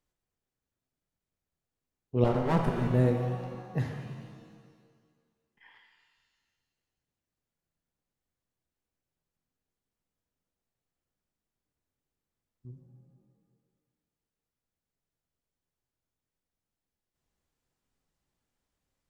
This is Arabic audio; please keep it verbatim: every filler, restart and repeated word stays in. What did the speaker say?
والعربات اللي هناك.